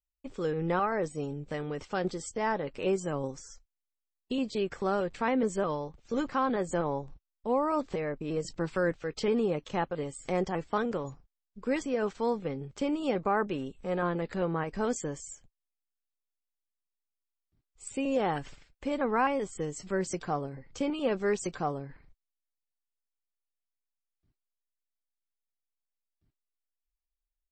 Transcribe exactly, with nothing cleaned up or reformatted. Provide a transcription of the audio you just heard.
flunarizine than with fungistatic azoles, for example clotrimazole, fluconazole. Oral therapy is preferred for Tinea capitis, antifungal, Griseofulvin, Tinea barbae, and onychomycosis. Cf. Pityriasis versicolor, Tinea versicolor.